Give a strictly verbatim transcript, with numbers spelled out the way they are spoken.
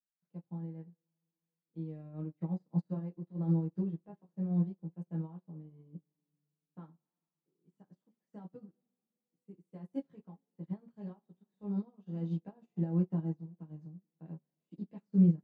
qu'apprend un élève et heu, en l'occurrence, en soirée autour d'un mojito, j'ai pas forcément envie qu'on fasse la morale sur mes enfin, ça je trouve que c'est un peu c'est c'est assez fréquent, c'est rien de très grave, surtout que sur le moment, je réagis pas, je suis là: «Ouais, tu as raison, tu as raison». Heu, je suis hyper soumise.